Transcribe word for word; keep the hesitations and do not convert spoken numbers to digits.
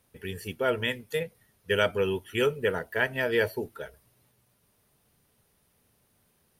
principalmente de la producción de la caña de azúcar.